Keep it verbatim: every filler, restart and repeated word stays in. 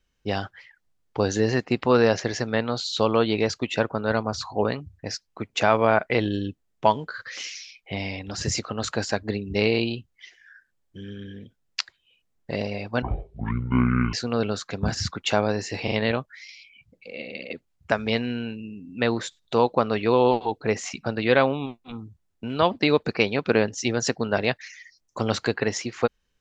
Ya, pues de ese tipo de hacerse menos solo llegué a escuchar cuando era más joven. Escuchaba el punk. Eh, no sé si conozcas a Green Day. Mm, eh, bueno, es uno de los que más escuchaba de ese género. Eh, También me gustó cuando yo crecí, cuando yo era un, no digo pequeño, pero en- iba en secundaria, con los que crecí